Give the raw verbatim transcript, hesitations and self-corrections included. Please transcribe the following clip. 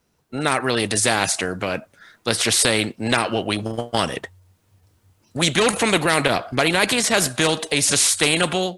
not really a disaster, but let's just say not what we wanted. We built from the ground up. Marinakis has built a sustainable